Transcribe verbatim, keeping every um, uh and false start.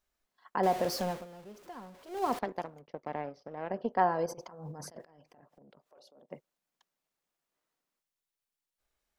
a la persona con la que está, que no va a faltar mucho para eso. La verdad que cada vez estamos más cerca de estar juntos, por suerte.